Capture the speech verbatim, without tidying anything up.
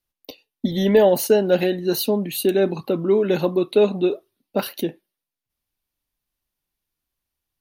Il y met en scène la réalisation du célèbre tableau Les Raboteurs de Parquet.